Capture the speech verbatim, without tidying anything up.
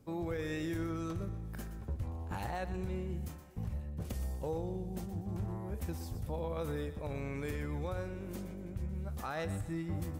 The way you look at me, oh, it's for the only one I see.